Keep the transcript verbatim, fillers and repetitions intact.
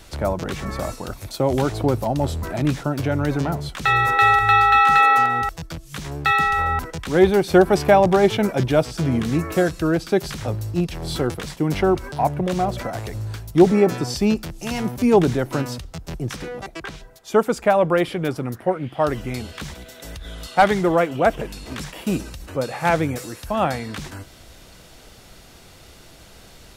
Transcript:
calibration software. So it works with almost any current gen Razer mouse. Razer surface calibration adjusts to the unique characteristics of each surface to ensure optimal mouse tracking. You'll be able to see and feel the difference instantly. Surface calibration is an important part of gaming. Having the right weapon is key, but having it refined